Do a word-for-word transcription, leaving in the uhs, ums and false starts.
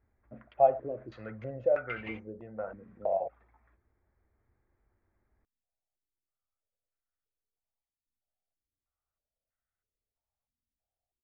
Fight Club dışında güncel böyle izlediğim ben. Wow.